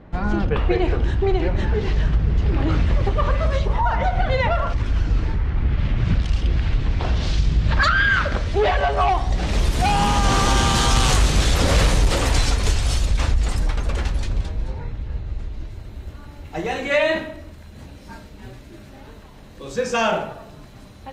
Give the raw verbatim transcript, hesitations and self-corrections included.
Ah, perfecto. Mire, mire, mire. Mire. ¡Ah! ¡Míralo, no! ¿Hay alguien? Don César.